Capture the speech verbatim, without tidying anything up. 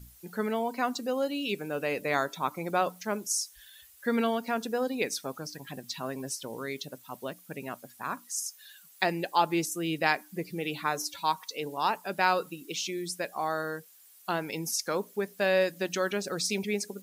criminal accountability, even though they, they are talking about Trump's criminal accountability. It's focused on kind of telling the story to the public, putting out the facts. And obviously that the committee has talked a lot about the issues that are um, in scope with the, the Georgia, or seem to be in scope with